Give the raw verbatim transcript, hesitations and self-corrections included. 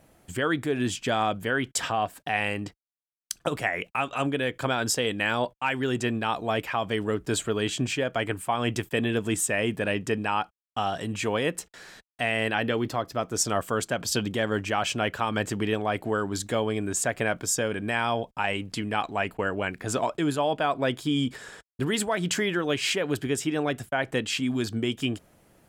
very good at his job, very tough, and okay, I'm, I'm going to come out and say it now. I really did not like how they wrote this relationship. I can finally definitively say that I did not uh, enjoy it. And I know we talked about this in our first episode together. Josh and I commented we didn't like where it was going in the second episode. And now I do not like where it went, because it was all about like he, the reason why he treated her like shit was because he didn't like the fact that she was making